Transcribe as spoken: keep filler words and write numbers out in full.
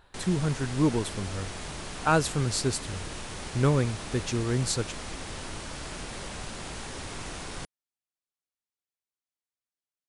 two hundred rubles from her, as from a sister, knowing that you are in such